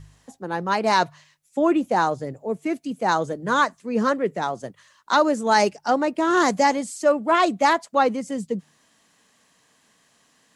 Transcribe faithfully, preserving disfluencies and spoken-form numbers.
I might have forty thousand or fifty thousand, not three hundred thousand. I was like, oh my God, that is so right. That's why this is the